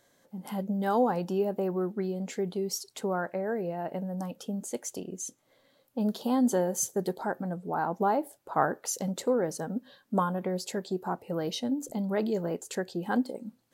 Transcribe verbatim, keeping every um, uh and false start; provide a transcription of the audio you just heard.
and had no idea they were reintroduced to our area in the nineteen sixties. In Kansas, the Department of Wildlife, Parks, and Tourism monitors turkey populations and regulates turkey hunting.